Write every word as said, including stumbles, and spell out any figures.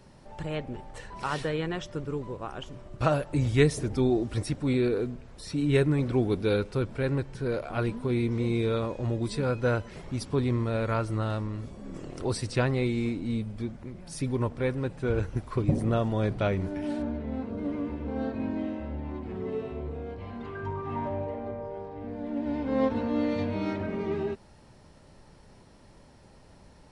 predmet, a da je nešto drugo važno? Pa jeste, tu u principu je jedno i drugo, da to je predmet, ali koji mi omogućava da ispoljim razna osjećanja i, i sigurno predmet koji zna moje tajne.